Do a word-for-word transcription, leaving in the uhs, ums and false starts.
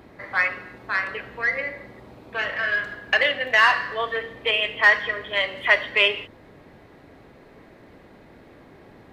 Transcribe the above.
Find, find it for you. But um, other than that, we'll just stay in touch and we can touch base